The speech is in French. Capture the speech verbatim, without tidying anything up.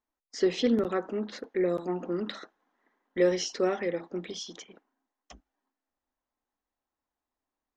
Ce film raconte leur rencontre, leur histoire et leur complicité.